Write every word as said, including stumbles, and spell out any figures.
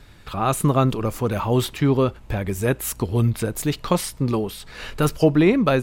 Straßenrand oder vor der Haustüre per Gesetz grundsätzlich kostenlos. Das Problem bei